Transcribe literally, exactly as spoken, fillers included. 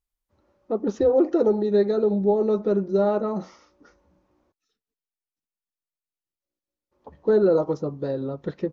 La prossima volta non mi regala un buono per Zara. Quella è la cosa bella, perché